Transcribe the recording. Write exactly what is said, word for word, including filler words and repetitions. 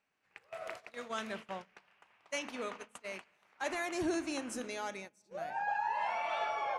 You're wonderful. Thank you, Open Stage. Are there any Whovians in the audience tonight?